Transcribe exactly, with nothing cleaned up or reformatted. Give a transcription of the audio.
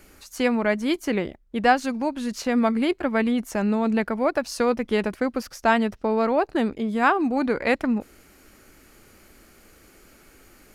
в тему родителей и даже глубже, чем могли провалиться, но для кого-то все-таки этот выпуск станет поворотным, и я буду этому